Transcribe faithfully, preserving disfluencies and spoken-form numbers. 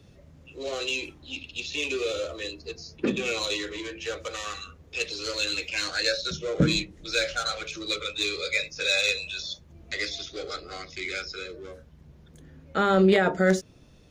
Warren, you, you, you seem to, uh, I mean, it's you've been doing it all year, but you've been jumping on pitches early in the count. I guess just what were you, was that kind of what you were looking to do again today? And just, I guess just what went wrong for you guys today as well? Um, yeah, personally,